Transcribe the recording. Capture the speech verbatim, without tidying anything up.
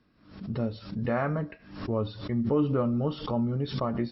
Thus, Diamete was imposed on most Communist parties